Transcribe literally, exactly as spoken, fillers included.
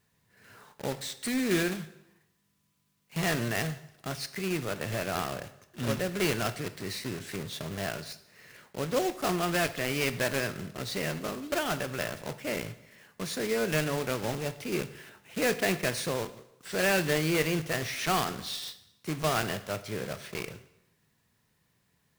och styr henne att skriva det här avet. Mm. Och det blir naturligtvis hur fint som helst. Och då kan man verkligen ge beröm och säga vad bra det blev, okej. Okay. Och så gör det några gånger till. Helt enkelt så föräldern ger inte en chans till barnet att göra fel.